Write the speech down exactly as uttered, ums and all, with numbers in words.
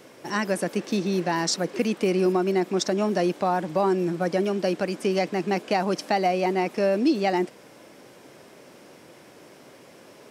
Ágazati kihívás vagy kritérium, aminek most a nyomdaiparban vagy a nyomdaipari cégeknek meg kell, hogy feleljenek, mi jelent?